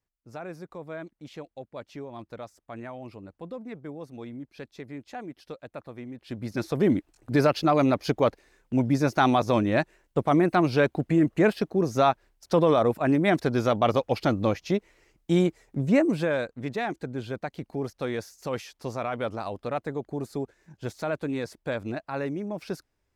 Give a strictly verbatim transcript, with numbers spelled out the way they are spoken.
zaryzykowałem i się opłaciło. Mam teraz wspaniałą żonę. Podobnie było z moimi przedsięwzięciami, czy to etatowymi, czy biznesowymi. Gdy zaczynałem na przykład mój biznes na Amazonie, to pamiętam, że kupiłem pierwszy kurs za sto dolarów, a nie miałem wtedy za bardzo oszczędności. I wiem, że wiedziałem wtedy, że taki kurs to jest coś, co zarabia dla autora tego kursu, że wcale to nie jest pewne, ale mimo wszystko